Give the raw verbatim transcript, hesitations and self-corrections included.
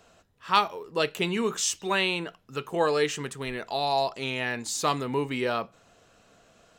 how, like, can you explain the correlation between it all and Sum the Movie Up